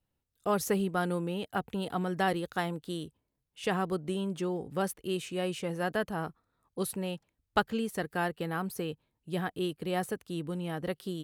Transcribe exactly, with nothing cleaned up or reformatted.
اور صحیح معنوں میں اپنی عملداری قائم کی شہاب الدین جو وسط ایشیائی شہزادہ تھا اس نے پکھلی سرکار کے نام سے یہاں ایک ریاست کی بنیاد رکھی ۔